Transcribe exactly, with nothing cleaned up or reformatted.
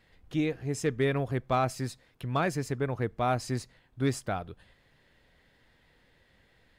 que receberam repasses, que mais receberam repasses do Estado.